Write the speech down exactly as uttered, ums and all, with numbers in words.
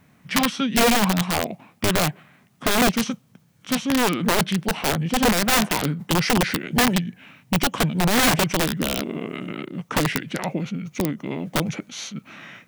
就是业务很好，对不对？可是就是就是逻辑不好，你就是没办法读数学，那你你就可能你没办法去做一个科学家，或是做一个工程师。